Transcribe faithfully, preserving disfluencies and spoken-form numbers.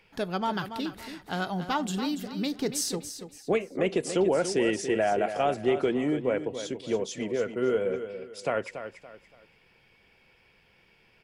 T'as vraiment marqué. Euh, on parle du livre « Make it so ». Oui, « Make it so hein, », c'est, c'est la, la phrase bien connue ouais, pour ceux qui ont suivi un peu euh, Star Trek.